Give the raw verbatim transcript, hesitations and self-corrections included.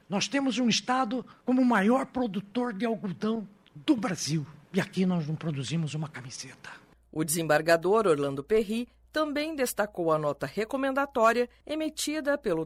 Nós temos um estado como o maior produtor de algodão do Brasil. E aqui nós não produzimos uma camiseta. O desembargador Orlando Perry também destacou a nota recomendatória emitida pelo